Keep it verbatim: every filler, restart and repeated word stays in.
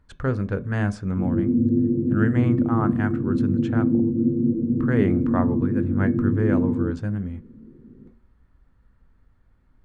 was present at Mass in the morning, and remained on afterwards in the chapel, praying probably that he might prevail over his enemy.